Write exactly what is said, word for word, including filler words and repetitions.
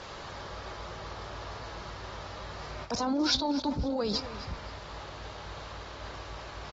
Потому что он тупой.